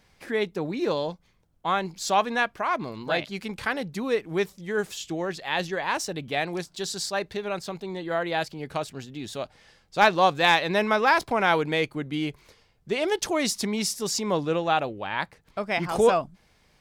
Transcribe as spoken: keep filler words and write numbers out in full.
create the wheel on solving that problem. Right. Like you can kind of do it with your stores as your asset again with just a slight pivot on something that you're already asking your customers to do. So so I love that. And then my last point I would make would be the inventories to me still seem a little out of whack. Okay, you how co- so?